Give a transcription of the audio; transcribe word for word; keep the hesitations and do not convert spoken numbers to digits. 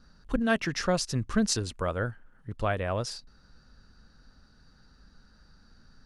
"Put not your trust in princes, brother," replied Alice.